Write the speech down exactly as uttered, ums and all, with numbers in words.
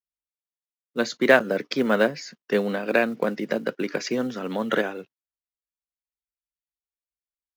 L'espiral d'Arquimedes té una gran quantitat d'aplicacions al món real.